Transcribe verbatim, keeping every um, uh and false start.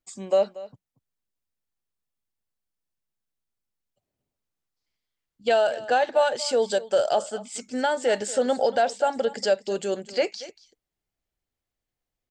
aslında. Ya galiba şey olacaktı aslında disiplinden ziyade sanırım o dersten bırakacaktı hoca onu direkt.